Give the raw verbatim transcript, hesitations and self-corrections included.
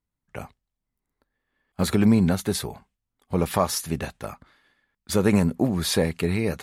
Han skulle minnas det så, hålla fast vid detta, så att ingen osäkerhet